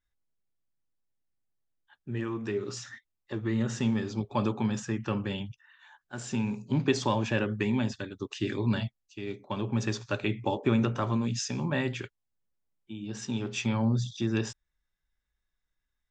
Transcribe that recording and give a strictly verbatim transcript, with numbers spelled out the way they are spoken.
Meu Deus, é bem assim mesmo. Quando eu comecei também, assim, um pessoal já era bem mais velho do que eu, né? Que quando eu comecei a escutar K-pop, eu ainda estava no ensino médio. E assim, eu tinha uns dezesseis.